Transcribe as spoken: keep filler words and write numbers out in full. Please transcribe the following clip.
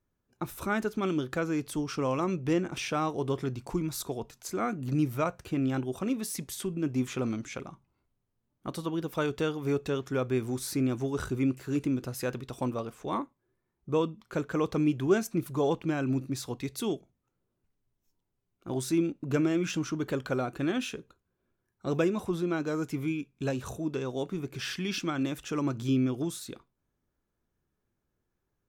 הפכה את עצמה למרכז הייצור של העולם, בין השאר הודות לדיכוי משכורות אצלה, גניבת קניין רוחני וסבסוד נדיב של הממשלה. ארצות הברית הפכה יותר ויותר תלויה ביבוא סיני עבור רכיבים קריטיים בתעשיית הביטחון והרפואה, בעוד כלכלות המידווסט נפגעות מהיעלמות משרות ייצור. הרוסים גם הם השתמשו בכלכלה כנשק. ארבעים אחוז מהגז הטבעי לאיחוד האירופי וכשליש מהנפט שלו מגיעים מרוסיה.